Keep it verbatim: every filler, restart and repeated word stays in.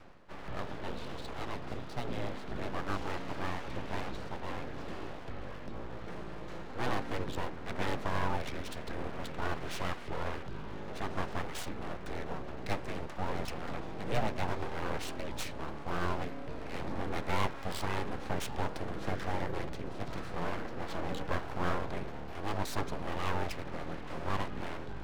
Something that I always remember, and what it meant.